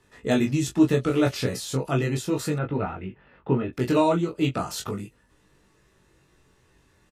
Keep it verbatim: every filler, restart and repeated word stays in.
e alle dispute per l'accesso alle risorse naturali, come il petrolio e i pascoli.